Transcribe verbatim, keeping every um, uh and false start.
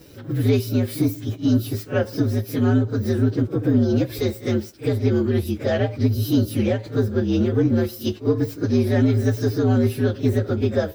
Września wszystkich pięciu sprawców zatrzymano pod zarzutem popełnienia przestępstw. Każdemu grozi kara do dziesięciu lat pozbawienia wolności. Wobec podejrzanych zastosowano środki zapobiegawcze.